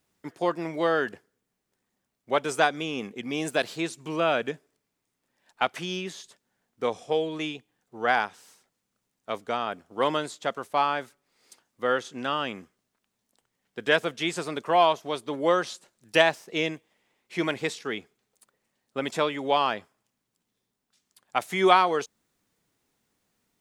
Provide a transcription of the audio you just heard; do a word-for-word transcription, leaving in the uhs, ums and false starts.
Important word. What does that mean? It means that his blood appeased the holy wrath of God. Romans chapter five, verse nine. The death of Jesus on the cross was the worst death in human history. Let me tell you why. A few hours